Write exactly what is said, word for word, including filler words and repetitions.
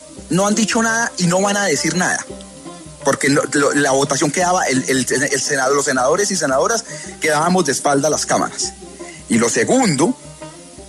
no han dicho nada y no van a decir nada. Porque lo, lo, la votación quedaba, el, el, el senado, los senadores y senadoras quedábamos de espalda a las cámaras. Y lo segundo